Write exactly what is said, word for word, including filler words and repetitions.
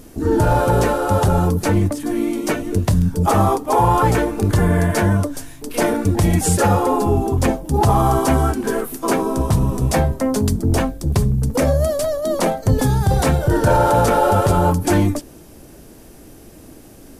Love between a boy and girl can be so wonderful. Ooh, love. Love between